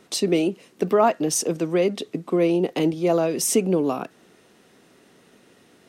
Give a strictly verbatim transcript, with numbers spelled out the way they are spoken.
to me the brightness of the red, green and yellow signal light.